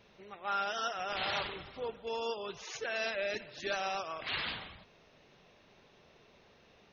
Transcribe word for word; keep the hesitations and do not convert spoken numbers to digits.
نعم ثبوت سجار